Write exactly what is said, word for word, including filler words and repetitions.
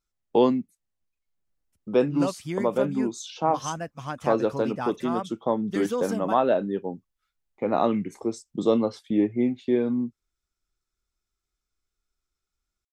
Und wenn du es, aber wenn du es schaffst, quasi auf deine Proteine zu kommen durch deine normale Ernährung, keine Ahnung, du frisst besonders viel Hähnchen,